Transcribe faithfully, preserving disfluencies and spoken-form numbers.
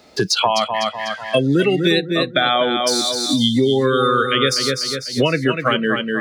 to talk, talk a little, a little bit, bit about, about your, I guess, I guess, I guess one of your primary